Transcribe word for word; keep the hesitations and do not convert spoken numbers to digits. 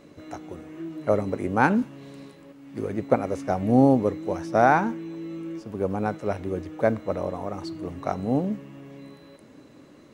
takun. Orang beriman diwajibkan atas kamu berpuasa sebagaimana telah diwajibkan kepada orang-orang sebelum kamu